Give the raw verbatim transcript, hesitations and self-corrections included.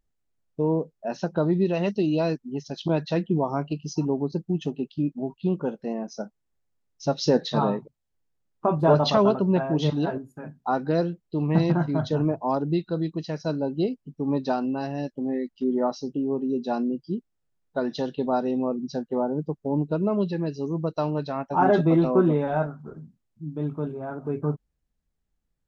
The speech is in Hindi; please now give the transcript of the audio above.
तो ऐसा कभी भी रहे तो यह ये सच में अच्छा है कि वहां के किसी लोगों से पूछो कि, कि वो क्यों करते हैं ऐसा, सबसे अच्छा हाँ, रहेगा। तब तो ज्यादा अच्छा पता हुआ तुमने लगता है पूछ लिया। गहराई से। अगर तुम्हें फ्यूचर में और भी कभी कुछ ऐसा लगे कि तुम्हें जानना है, तुम्हें क्यूरियोसिटी हो रही है जानने की कल्चर के बारे में और इन सब के बारे में, तो फोन करना मुझे, मैं जरूर बताऊंगा जहां तक अरे मुझे पता बिल्कुल होगा। यार, बिल्कुल यार, देखो